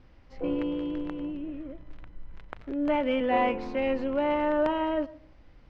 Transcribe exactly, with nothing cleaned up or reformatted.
See that he likes as well as